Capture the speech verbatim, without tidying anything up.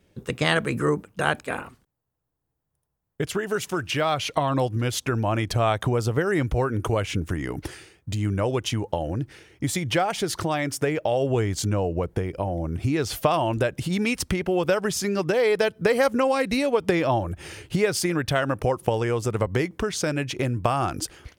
the canopy group dot com. It's Reavers for Josh Arnold, Mister Money Talk, who has a very important question for you. Do you know what you own? You see, Josh's clients, they always know what they own. He has found that he meets people with every single day that they have no idea what they own. He has seen retirement portfolios that have a big percentage in bonds.